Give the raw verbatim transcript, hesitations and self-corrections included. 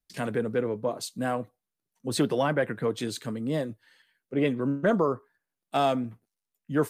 It's kind of been a bit of a bust. Now, we'll see what the linebacker coach is coming in. But again, remember, um, your